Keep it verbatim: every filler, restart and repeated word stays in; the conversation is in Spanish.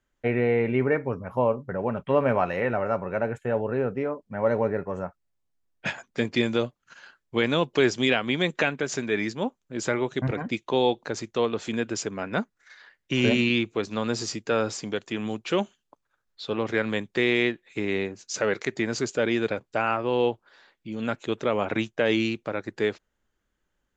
aire libre, pues mejor. Pero bueno, todo me vale, ¿eh? La verdad, porque ahora que estoy aburrido, tío, me vale cualquier cosa. Te entiendo. Bueno, pues mira, a mí me encanta el senderismo, es algo que Ujú. practico casi todos los fines de semana Sí, y pues no necesitas invertir mucho, solo realmente eh, saber que tienes que estar hidratado y una que otra barrita ahí para que te